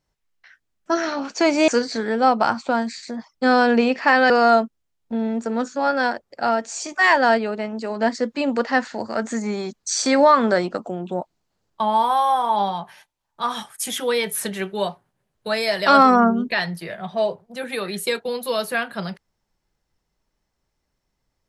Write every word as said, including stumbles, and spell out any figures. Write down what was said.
啊，我最近辞职了吧，算是，嗯、离开了个，嗯，怎么说呢？呃，期待了有点久，但是并不太符合自己期望的一个工作。哦，啊，其实我也辞职过，我也了解这种嗯，感觉。然后就是有一些工作，虽然可能